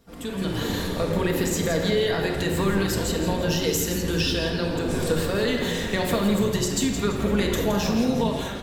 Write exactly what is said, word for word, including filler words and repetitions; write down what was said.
Pour les festivaliers, avec des vols essentiellement de G S M, de chaînes ou de portefeuille. Et enfin, au niveau des stupes, pour les trois jours,